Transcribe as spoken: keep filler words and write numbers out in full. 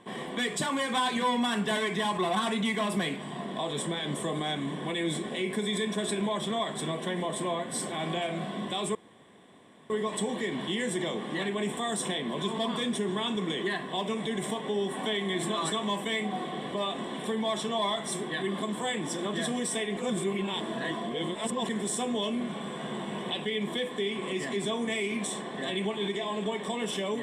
But tell me about your man, Derek Diablo. How did you guys meet? I just met him from um, when he was, because he, he's interested in martial arts, and I trained martial arts, and um, that was where we got talking years ago, yeah. when, he, when he first came. I just bumped into him randomly. Yeah. I don't do the football thing, it's not, it's not my thing, but through martial arts, yeah. we become friends, and I've just yeah. always stayed in clubs doing that. Hey. I was looking for someone, at being fifty, his, yeah. his own age, yeah. and he wanted to get on a white collar show. Yeah.